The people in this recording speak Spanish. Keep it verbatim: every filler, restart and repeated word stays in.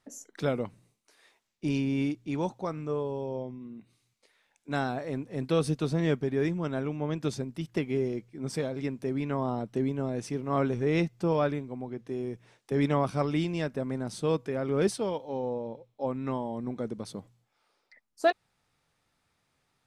Claro. Y, y vos cuando, mm, nada, en, en todos estos años de periodismo, ¿en algún momento sentiste que, que, no sé, alguien te vino a, te vino a decir no hables de esto, alguien como que te, te vino a bajar línea, te amenazó, te algo de eso, o, o no, nunca te pasó?